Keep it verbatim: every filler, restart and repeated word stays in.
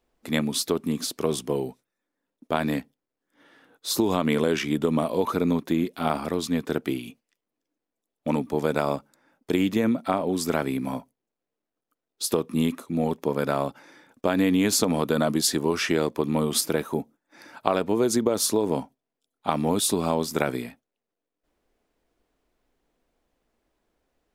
K nemu stotník s prosbou: Pane, sluha mi leží doma ochrnutý a hrozne trpí. On mu povedal: Prídem a uzdravím ho. Stotník mu odpovedal: Pane, nie som hoden, aby si vošiel pod moju strechu, ale povedz iba slovo a môj sluha ozdravie.